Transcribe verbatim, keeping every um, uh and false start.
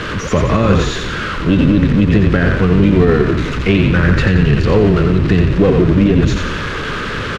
for us, we, we, we think back when we were eight, nine, ten years old, and we think, what would we in this